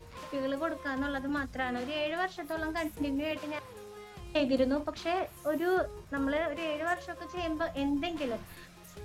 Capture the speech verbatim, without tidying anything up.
കുട്ടികൾ കൊടുക്കുക എന്നുള്ളത് മാത്രമാണ്. ഒരു ഏഴ് വർഷത്തോളം കണ്ടിന്യൂ ആയിട്ട് ഞാൻ ചെയ്തിരുന്നു. പക്ഷെ ഒരു നമ്മള് ഒരു ഏഴ് വർഷമൊക്കെ ചെയ്യുമ്പോൾ എന്തെങ്കിലും